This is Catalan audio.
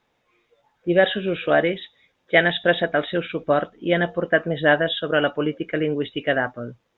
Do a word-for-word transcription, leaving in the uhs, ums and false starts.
Diversos usuaris ja han expressat el seu suport i han aportat més dades sobre la política lingüística d'Apple.